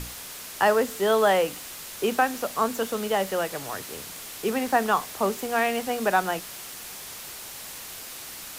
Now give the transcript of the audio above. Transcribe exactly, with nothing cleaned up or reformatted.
I was still like, if I'm so on social media, I feel like I'm working. Even if I'm not posting or anything, but I'm like,